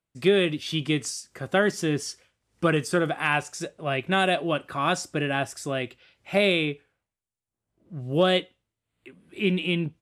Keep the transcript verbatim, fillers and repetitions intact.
good, she gets catharsis, but it sort of asks, like, not at what cost, but it asks, like, hey, what in in